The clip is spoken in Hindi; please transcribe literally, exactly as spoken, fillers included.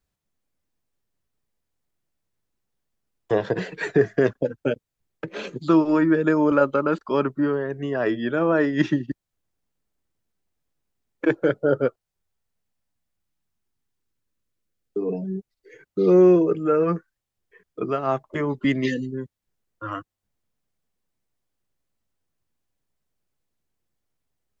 तो वही मैंने बोला था ना, स्कॉर्पियो है नहीं आएगी ना भाई। तो, तो मतलब मतलब आपके ओपिनियन में। हाँ।